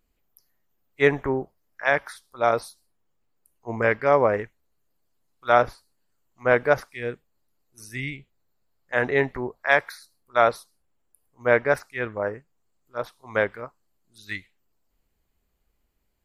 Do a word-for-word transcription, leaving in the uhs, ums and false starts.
into x plus omega y plus omega square z and into x plus omega square y plus omega z.